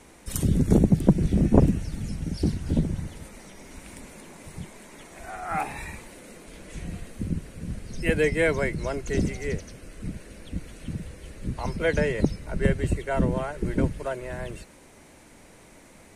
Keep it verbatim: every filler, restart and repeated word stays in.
ये देखिए भाई वन केजी की पाम्पलेट है ये, अभी अभी शिकार हुआ है, वीडियो पूरा नहीं आया।